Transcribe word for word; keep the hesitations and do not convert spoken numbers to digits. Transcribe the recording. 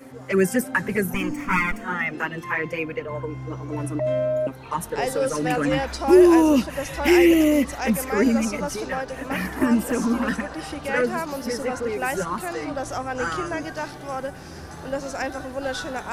It was just, I think it was the entire time, that entire day, we did all the, all the ones on the hospital. Also, so es wäre sehr like, toll, also ich finde das toll allgemein, dass sowas für Leute gemacht haben, dass die nicht wirklich viel Geld haben und sich sowas nicht leisten können, so dass auch an die Kinder gedacht wurde und das ist einfach ein wunderschöner